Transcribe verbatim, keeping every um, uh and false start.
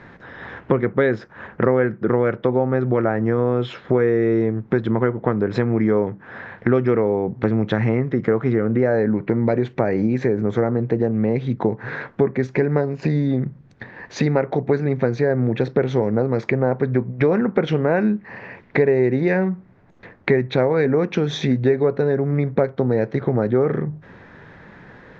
Porque pues Robert- Roberto Gómez Bolaños fue, pues yo me acuerdo que cuando él se murió, lo lloró pues mucha gente y creo que hicieron día de luto en varios países, no solamente allá en México, porque es que el man sí, sí marcó pues la infancia de muchas personas, más que nada, pues yo, yo en lo personal creería que el Chavo del Ocho sí llegó a tener un impacto mediático mayor